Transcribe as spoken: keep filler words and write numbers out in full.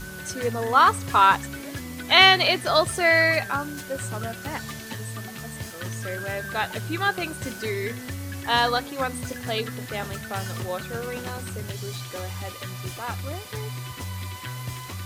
to the last part, and it's also um, the summer fair, the summer festival. So we've got a few more things to do. Uh, Lucky wants to play with the Family Fun Water Arena, so maybe we should go ahead and do that with